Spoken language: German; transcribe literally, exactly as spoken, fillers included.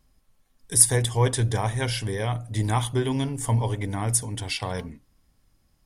Es fällt heute daher schwer, die Nachbildungen vom Original zu unterscheiden.